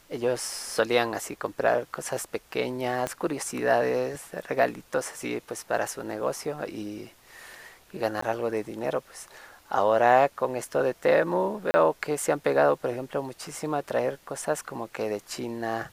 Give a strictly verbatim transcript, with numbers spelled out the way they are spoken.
Ellos solían así comprar cosas pequeñas, curiosidades, regalitos así pues para su negocio y, y ganar algo de dinero pues. Ahora con esto de Temu veo que se han pegado por ejemplo muchísimo a traer cosas como que de China,